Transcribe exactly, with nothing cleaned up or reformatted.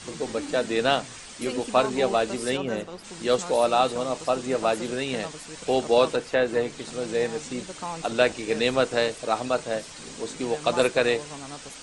उनको बच्चा देना ये को फ़र्ज़ या वाजिब नहीं है, या उसको औलाद होना फ़र्ज़ या वाजिब नहीं है। वो बहुत अच्छा है, ज़ह किस्मत ज़ह नसीब अल्लाह की नेमत है, रहमत है, उसकी वो कदर करे।